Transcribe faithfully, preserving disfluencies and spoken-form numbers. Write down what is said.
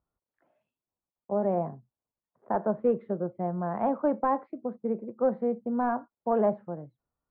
Ωραία. Θα το θίξω το θέμα. Έχω υπάρξει υποστηρικτικό σύστημα πολλές φορές.